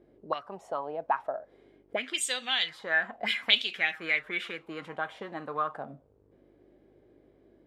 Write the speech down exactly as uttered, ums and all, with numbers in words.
Welcome, Celia Baffer. Thank you so much. Uh, thank you, Kathy. I appreciate the introduction and the welcome.